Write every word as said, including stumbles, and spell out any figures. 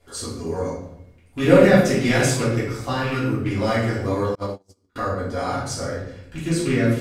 of the world. We don't have to guess what the climate would be like at lower levels of carbon dioxide because we have